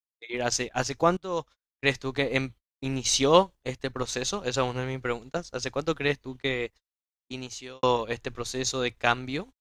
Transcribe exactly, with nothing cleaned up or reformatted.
Ir. ¿Hace, hace cuánto crees tú que em- inició este proceso? Esa es una de mis preguntas. ¿Hace cuánto crees tú que inició este proceso de cambio?